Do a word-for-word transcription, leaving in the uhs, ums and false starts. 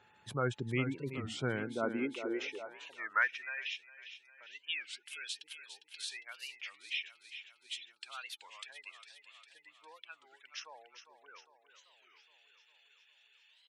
His most immediately concerned are the intuition and the imagination, but it is at first difficult to see how the intuition, which is entirely spontaneous, can be brought under the control of the will.